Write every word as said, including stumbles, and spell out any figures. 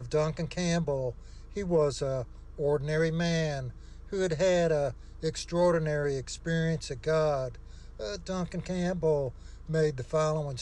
Duncan Campbell, he was an ordinary man who had had an extraordinary experience of God. Uh, Duncan Campbell made the following